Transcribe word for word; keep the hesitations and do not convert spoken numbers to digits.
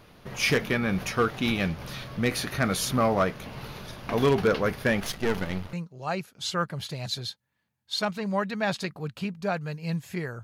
chicken and turkey and makes it kind of smell like a little bit like Thanksgiving. Life circumstances, something more domestic would keep Dudman in fear